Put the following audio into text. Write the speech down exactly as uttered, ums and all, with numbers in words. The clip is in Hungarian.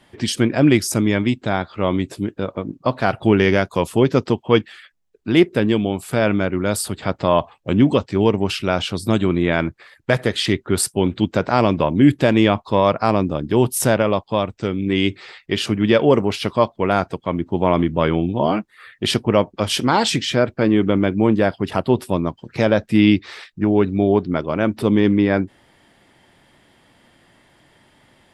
Itt is még emlékszem ilyen vitákra, amit akár kollégákkal folytatok, hogy lépten nyomon felmerül ez, hogy hát a, a nyugati orvoslás az nagyon ilyen betegségközpontú, tehát állandóan műteni akar, állandóan gyógyszerrel akar tömni, és hogy ugye orvos csak akkor látok, amikor valami bajom van, és akkor a, a másik serpenyőben meg mondják, hogy hát ott vannak a keleti gyógymód, meg a nem tudom én milyen.